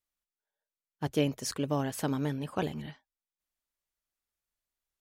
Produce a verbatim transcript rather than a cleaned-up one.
Att jag inte skulle vara samma människa längre.